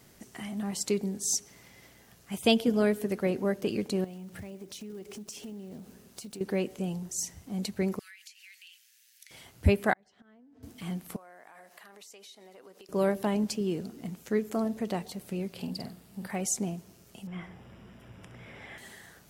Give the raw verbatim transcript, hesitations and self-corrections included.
and our students. I thank you, Lord, for the great work that you're doing, and pray that you would continue to do great things and to bring glory to your name. Pray for our time and for our conversation, that it would be glorifying to you and fruitful and productive for your kingdom. In Christ's name, amen.